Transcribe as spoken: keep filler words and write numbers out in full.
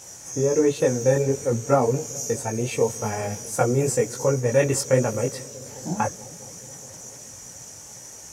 Yellowish and then uh, brown, there's an issue of uh, some insects called the red spider mite. Mm-hmm.